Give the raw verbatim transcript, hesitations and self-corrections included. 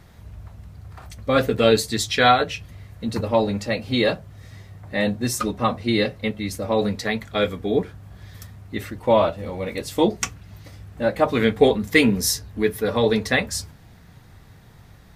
Both of those discharge into the holding tank here, and this little pump here empties the holding tank overboard if required, or when it gets full. Now, a couple of important things with the holding tanks.